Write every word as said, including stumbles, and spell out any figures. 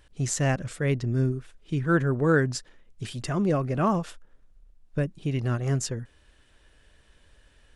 He sat afraid to move. He heard her words, "If you tell me, I'll get off." But he did not answer.